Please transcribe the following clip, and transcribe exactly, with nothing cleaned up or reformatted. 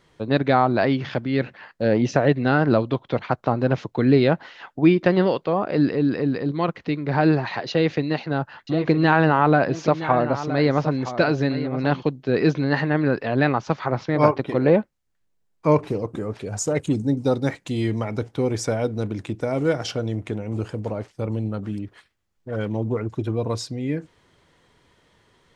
نرجع لأي خبير آه، يساعدنا، لو دكتور حتى عندنا في الكلية. وتاني نقطة ال- ال- ال- الماركتينج، هل ح- شايف إن إحنا شايف ممكن ان نعلن على ممكن الصفحة نعلن على الرسمية مثلا، الصفحة نستأذن الرسمية مثلا؟ وناخد إذن إن إحنا نعمل إعلان على الصفحة الرسمية بتاعت اوكي الكلية؟ اوكي اوكي اوكي هسا اكيد نقدر نحكي مع دكتور يساعدنا بالكتابة، عشان يمكن عنده خبرة اكثر منا بموضوع الكتب الرسمية.